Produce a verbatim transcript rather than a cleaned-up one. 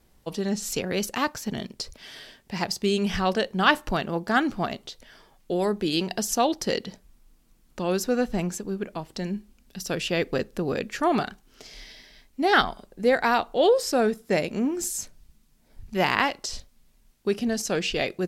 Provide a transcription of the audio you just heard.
involved in a serious accident, perhaps being held at knife point or gunpoint, or being assaulted. Those were the things that we would often associate with the word trauma. Now, there are also things that we can associate with